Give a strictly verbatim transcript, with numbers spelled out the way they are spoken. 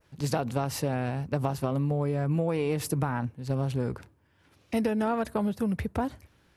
Dus dat was, uh, dat was wel een mooie, mooie eerste baan. Dus dat was leuk. En daarna, wat kwam er toen op je pad?